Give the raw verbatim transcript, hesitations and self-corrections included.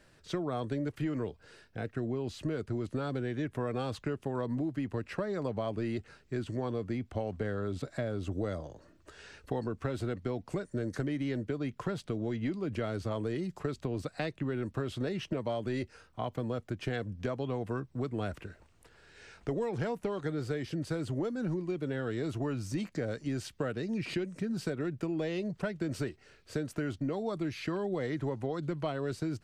surrounding the funeral. Actor Will Smith, who was nominated for an Oscar for a movie portrayal of Ali, is one of the pallbearers as well. Former President Bill Clinton and comedian Billy Crystal will eulogize Ali. Crystal's accurate impersonation of Ali often left the champ doubled over with laughter. The World Health Organization says women who live in areas where Zika is spreading should consider delaying pregnancy, since there's no other sure way to avoid the virus's